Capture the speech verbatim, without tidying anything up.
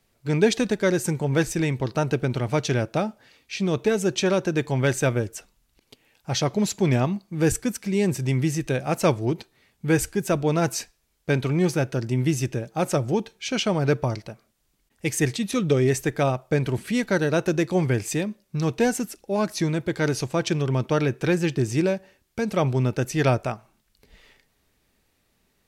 Gândește-te care sunt conversiile importante pentru afacerea ta și notează ce rate de conversie aveți. Așa cum spuneam, vezi câți clienți din vizite ați avut, vezi câți abonați pentru newsletter din vizite ați avut și așa mai departe. Exercițiul doi este ca, pentru fiecare rată de conversie, notează-ți o acțiune pe care să o faci în următoarele treizeci de zile pentru a îmbunătăți rata.